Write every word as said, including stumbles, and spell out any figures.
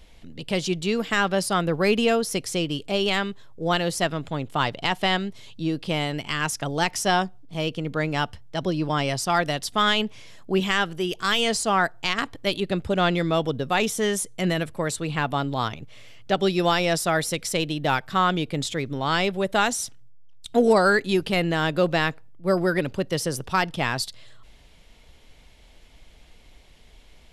because you do have us on the radio, six eighty A M, one oh seven point five F M. You can ask Alexa, hey, can you bring up W I S R? That's fine. We have the I S R app that you can put on your mobile devices. And then, of course, we have online. W I S R six eighty dot com. You can stream live with us, or you can uh, go back where we're going to put this as the podcast